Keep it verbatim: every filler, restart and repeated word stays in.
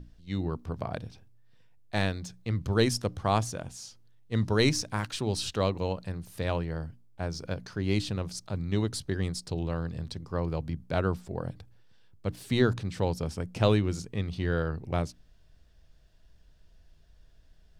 you were provided. And embrace the process. Embrace actual struggle and failure as a creation of a new experience to learn and to grow. They'll be better for it. But fear controls us. Like Kelly was in here last